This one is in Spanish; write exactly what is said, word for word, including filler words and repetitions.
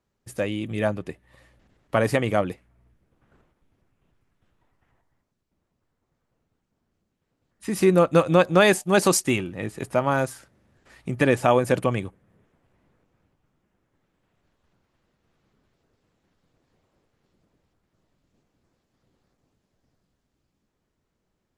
Está ahí mirándote. Parece amigable. Sí, sí, no, no, no, no es, no es hostil, es- está más interesado en ser tu amigo.